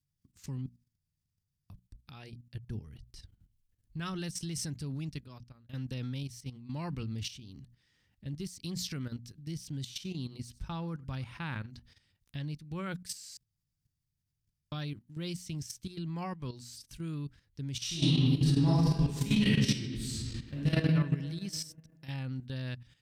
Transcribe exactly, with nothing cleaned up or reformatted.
for I adore it. Now let's listen to Wintergatan and the amazing Marble Machine. And this instrument, this machine, is powered by hand, and it works by racing steel marbles through the machine into multiple feeder tubes, and then they are released and uh,